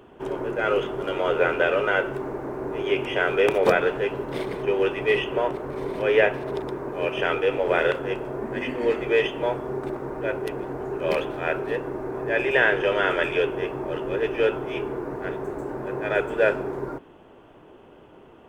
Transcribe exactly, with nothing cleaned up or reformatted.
در استان مازندران از یک شنبه مورخ اردیبهشت ماه باید چهارشنبه مورخ هشت اردیبهشت ماه صورت بیست و چهار ساعته دلیل انجام عملیات کارگاه جادی است و تردد از